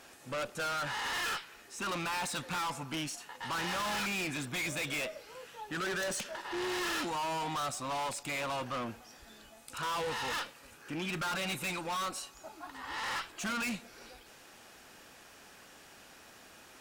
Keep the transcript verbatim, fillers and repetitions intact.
but uh, still a massive, powerful beast. By no means as big as they get. You look at this, ooh, all muscle, all scale, all bone. Powerful. Can eat about anything it wants. Truly,